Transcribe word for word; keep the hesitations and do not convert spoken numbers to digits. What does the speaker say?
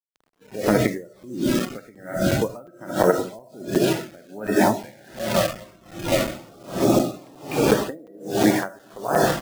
trying to figure out food, trying to figure out what other kind of particles also exist, like what is out there. The thing is, we have this collider.